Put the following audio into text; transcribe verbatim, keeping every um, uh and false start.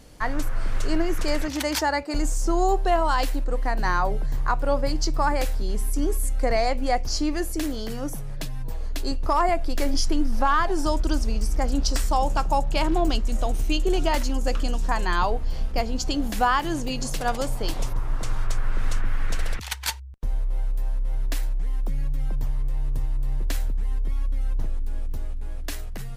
E não esqueça de deixar aquele super like pro canal. Aproveite e corre aqui, se inscreve e ative os sininhos. E corre aqui que a gente tem vários outros vídeos que a gente solta a qualquer momento. Então fiquem ligadinhos aqui no canal que a gente tem vários vídeos pra vocês.